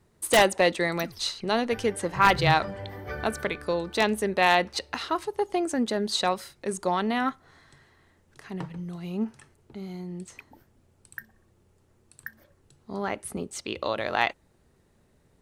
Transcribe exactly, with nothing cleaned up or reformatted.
Dad's bedroom, which none of the kids have had yet. That's pretty cool. Gem's in bed. Half of the things on Gem's shelf is gone now. Kind of annoying. And all lights need to be auto light.